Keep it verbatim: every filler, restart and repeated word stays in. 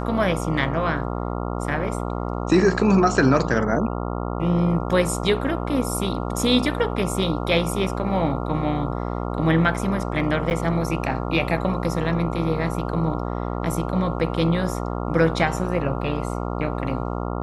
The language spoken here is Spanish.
como de Sinaloa, ¿sabes? Sí, es como más del norte, ¿verdad? Mm, pues yo creo que sí, sí, yo creo que sí, que ahí sí es como, como, como el máximo esplendor de esa música. Y acá como que solamente llega así como, así como pequeños brochazos de lo que es, yo creo.